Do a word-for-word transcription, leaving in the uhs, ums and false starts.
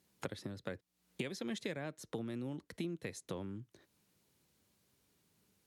Strašne rozprávať. Ja by som ešte rád spomenul k tým testom,